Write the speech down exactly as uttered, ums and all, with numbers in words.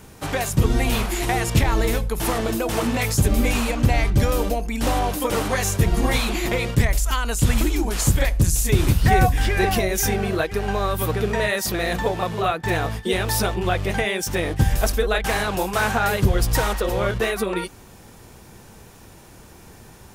Best believe, ask Khaled, he'll confirm it, no one next to me. I'm that good, won't be long for the rest degree. Apex, honestly, who you expect to see? Yeah, they can't see me like a motherfucking mask, man. Hold my block down, yeah, I'm something like a handstand. I spit like I am on my high horse, Tonto or dance on the